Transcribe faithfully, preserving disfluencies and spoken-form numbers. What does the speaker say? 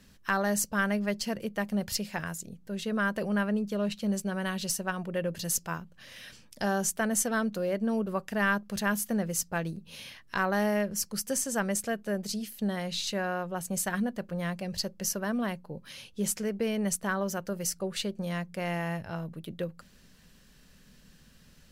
ale spánek večer i tak nepřichází. To, že máte unavené tělo, ještě neznamená, že se vám bude dobře spát. Stane se vám to jednou, dvakrát, pořád jste nevyspalí, ale zkuste se zamyslet dřív, než vlastně sáhnete po nějakém předpisovém léku, jestli by nestálo za to vyzkoušet nějaké buď do